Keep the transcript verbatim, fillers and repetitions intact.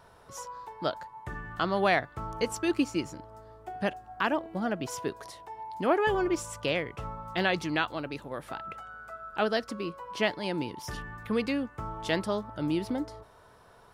Look, I'm aware, it's spooky season, but I don't want to be spooked, nor do I want to be scared, and I do not want to be horrified. I would like to be gently amused. Can we do gentle amusement?